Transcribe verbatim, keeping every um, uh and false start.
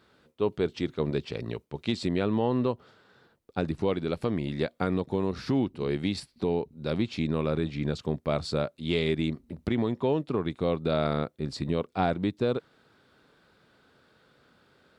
per circa un decennio. Pochissimi al mondo, al di fuori della famiglia, hanno conosciuto e visto da vicino la regina scomparsa ieri. Il primo incontro, ricorda il signor Arbiter,